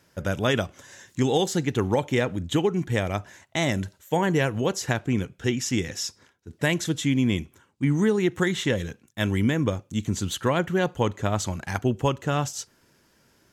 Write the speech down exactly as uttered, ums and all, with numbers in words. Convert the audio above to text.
about that later. You'll also get to rock out with Jordan Powder and find out what's happening at P C S. So thanks for tuning in. We really appreciate it. And remember, you can subscribe to our podcast on Apple Podcasts,